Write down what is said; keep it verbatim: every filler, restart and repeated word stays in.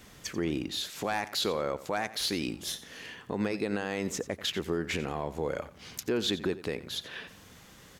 threes, flax oil, flax seeds, omega nines, extra virgin olive oil. Those are good things.